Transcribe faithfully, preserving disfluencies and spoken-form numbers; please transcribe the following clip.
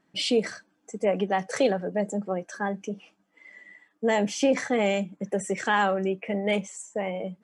להמשיך, רציתי להגיד להתחיל, אבל בעצם כבר התחלתי, להמשיך את השיחה או להיכנס